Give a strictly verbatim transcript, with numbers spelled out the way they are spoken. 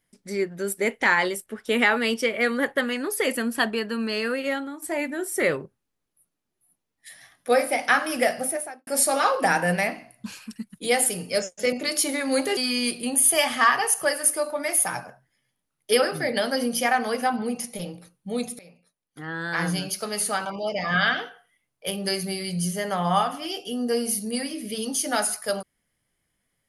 de- dos detalhes, porque realmente eu também não sei, você não sabia do meu e eu não sei do seu. Pois é, amiga, você sabe que eu sou laudada, né? E assim, eu sempre tive muita de encerrar as coisas que eu começava. Eu e o Hum. Fernando, a gente era noiva há muito tempo, muito tempo. A Ah, gente começou a namorar em dois mil e dezenove, em dois mil e vinte nós ficamos